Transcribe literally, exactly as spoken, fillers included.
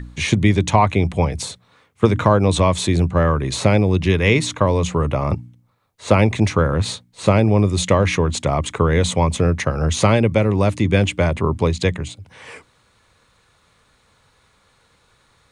should be the talking points for the Cardinals' offseason priorities. Sign a legit ace, Carlos Rodon. Sign Contreras. Sign one of the star shortstops, Correa, Swanson, or Turner. Sign a better lefty bench bat to replace Dickerson.